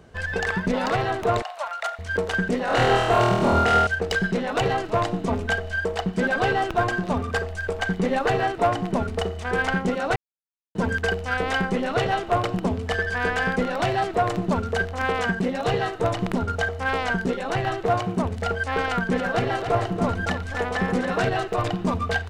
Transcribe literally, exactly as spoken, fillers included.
Ella baila el bom bom, ella baila el bom bom, ella baila el bom bom, ella baila el bom bom, ella baila el bom bom, ella baila ella baila el bom bom, ella baila el bom bom, ella baila el bom bom, ella baila el bom bom, ella baila el bom bom, ella baila el bom bom.